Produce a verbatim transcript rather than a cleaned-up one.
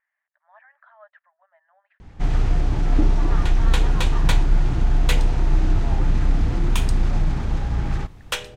The Modern College for Women only...